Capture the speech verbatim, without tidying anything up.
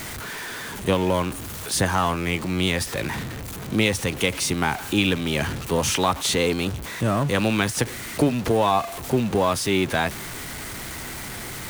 jolloin sehän on niinku miesten, miesten keksimä ilmiö, tuo slut-shaming. Joo. Ja mun mielestä se kumpuaa, kumpuaa siitä, että